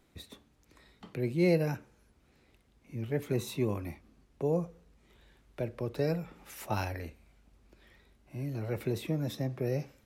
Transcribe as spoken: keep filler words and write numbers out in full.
Preghiera in riflessione po- per poter fare. E la riflessione sempre è